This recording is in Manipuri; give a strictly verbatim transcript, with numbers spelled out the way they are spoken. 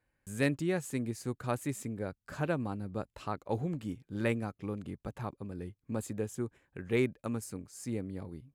ꯖꯦꯟꯇꯤꯌꯥꯁꯤꯡꯒꯤꯁꯨ ꯈꯥꯁꯤꯁꯤꯡꯒ ꯈꯔ ꯃꯥꯟꯅꯕ ꯊꯥꯛ ꯑꯍꯨꯝꯒꯤ ꯂꯩꯉꯥꯛꯂꯣꯟꯒꯤ ꯄꯊꯥꯞ ꯑꯃ ꯂꯩ, ꯃꯁꯤꯗꯁꯨ ꯔꯦꯏꯗ ꯑꯃꯁꯨꯡ ꯁꯤꯑꯦꯝ ꯌꯥꯎꯏ꯫